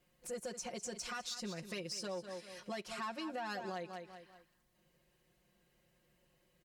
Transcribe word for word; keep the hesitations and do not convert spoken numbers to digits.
it's it's, a, it's attached to my face. So like having that like